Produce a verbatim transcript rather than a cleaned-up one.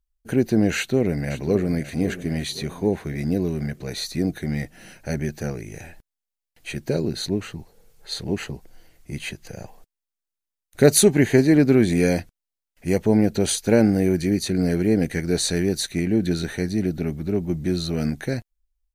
Крытыми шторами, обложенной книжками стихов и виниловыми пластинками, обитал я. Читал и слушал, слушал и читал. К отцу приходили друзья. Я помню то странное и удивительное время, когда советские люди заходили друг к другу без звонка